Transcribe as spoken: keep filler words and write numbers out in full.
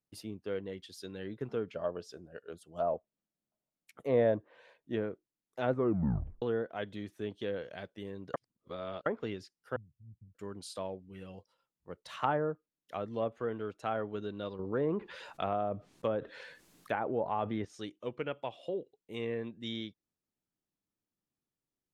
you can throw Nature's in there. You can throw Jarvis in there as well. And, you know, as I earlier, I do think uh, at the end, uh, frankly, his current Jordan Staal will retire. I'd love for him to retire with another ring, uh, but that will obviously open up a hole in the